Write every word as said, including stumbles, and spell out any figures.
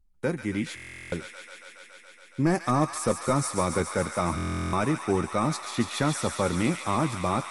तर गिरीश, मैं आप सबका स्वागत करता हूं हमारे पॉडकास्ट शिक्षा सफर में। आज बात